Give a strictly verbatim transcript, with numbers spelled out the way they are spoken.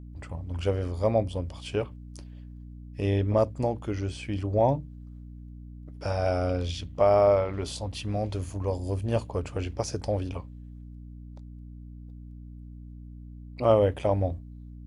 tu vois. Donc j'avais vraiment besoin de partir. Et maintenant que je suis loin, bah, j'ai pas le sentiment de vouloir revenir, quoi. Tu vois, j'ai pas cette envie-là. Ouais, ouais, clairement.